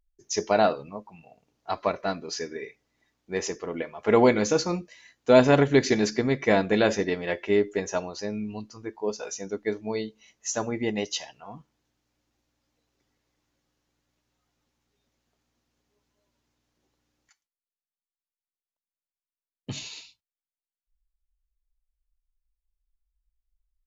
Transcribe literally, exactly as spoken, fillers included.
separado, ¿no? Como apartándose de, de ese problema. Pero bueno, estas son todas esas reflexiones que me quedan de la serie. Mira que pensamos en un montón de cosas. Siento que es muy, está muy bien hecha, ¿no?